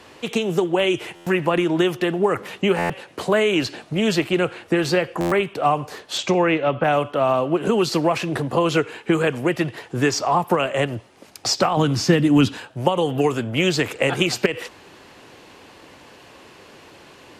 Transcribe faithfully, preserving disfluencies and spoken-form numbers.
Taking the way everybody lived and worked. You had plays, music. You know, there's that great um, story about uh, who was the Russian composer who had written this opera, and Stalin said it was muddled more than music, and he spent